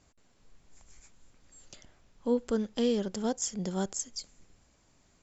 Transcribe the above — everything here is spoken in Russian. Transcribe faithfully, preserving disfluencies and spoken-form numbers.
опэн эйр двадцать двадцать